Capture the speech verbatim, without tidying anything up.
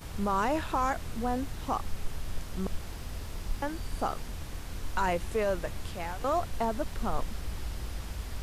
My heart went pop, my and thump. I feel the kettle at the pump.